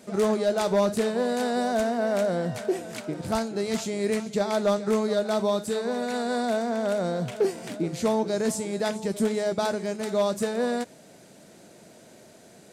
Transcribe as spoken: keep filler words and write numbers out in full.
روی لباته، این خنده شیرین که الان روی لباته، این شوق رسیدن که توی برق نگاته.